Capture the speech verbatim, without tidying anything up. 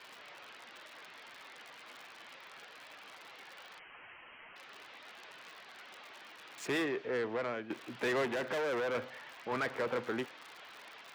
Sí, eh, bueno, te digo, yo acabo de ver una que otra película